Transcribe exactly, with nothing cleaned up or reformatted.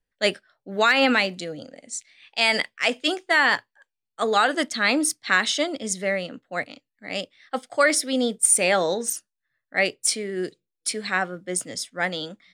Like, why am I doing this? And I think that a lot of the times passion is very important, right? Of course, we need sales, right, to to have a business running.